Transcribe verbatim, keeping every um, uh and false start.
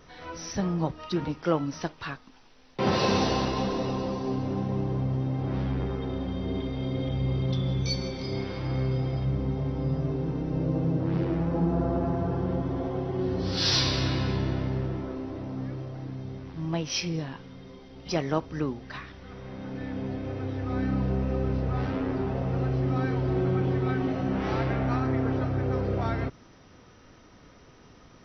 สงบอยู่ในกรงสักพักไม่เชื่ออย่าลบหลู่ค่ะ